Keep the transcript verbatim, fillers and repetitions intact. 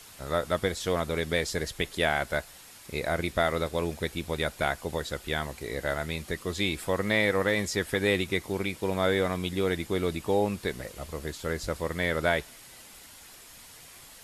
la, la persona dovrebbe essere specchiata e al riparo da qualunque tipo di attacco, poi sappiamo che è raramente così. Fornero, Renzi e Fedeli che curriculum avevano migliore di quello di Conte? Beh, la professoressa Fornero, dai,